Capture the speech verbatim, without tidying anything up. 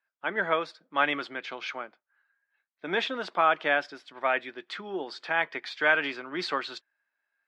I'm your host. My name is Mitchell Schwint. The mission of this podcast is to provide you the tools, tactics, strategies, and resources